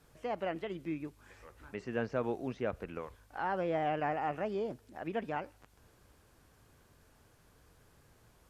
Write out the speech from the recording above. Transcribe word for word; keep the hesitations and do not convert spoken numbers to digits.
Però ens hi viu. Mais c'est dans ça on s'y a fait l'or. Ah, ben, al Rayer, a Villarreal.